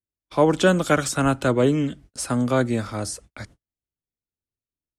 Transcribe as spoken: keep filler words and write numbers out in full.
Ховоржаанд гарах санаатай Баян Сангаагийнхаас